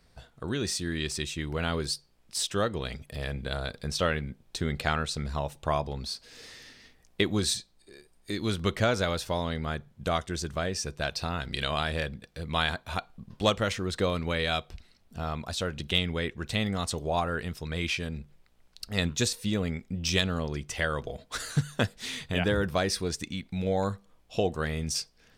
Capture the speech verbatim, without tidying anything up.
a really serious issue when I was struggling and uh, and starting to encounter some health problems. It was it was because I was following my doctor's advice at that time. You know, I had my blood pressure was going way up. Um, I started to gain weight, retaining lots of water, inflammation, and just feeling generally terrible. and yeah. Their advice was to eat more whole grains,